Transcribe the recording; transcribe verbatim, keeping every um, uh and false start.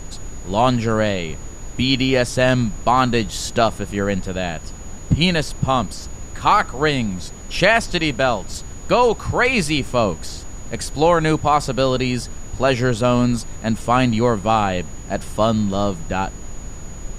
lingerie, B D S M bondage stuff if you're into that, penis pumps, cock rings, chastity belts. Go crazy, folks. Explore new possibilities, pleasure zones, and find your vibe at fun love dot com.